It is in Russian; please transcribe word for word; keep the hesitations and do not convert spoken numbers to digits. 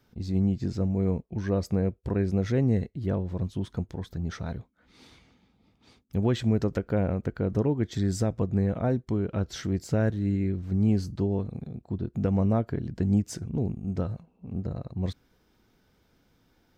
Извините за мое ужасное произношение, я во французском просто не шарю. В общем, это такая, такая дорога через западные Альпы от Швейцарии вниз до, куда, до Монако или до Ниццы, ну, до, до морского.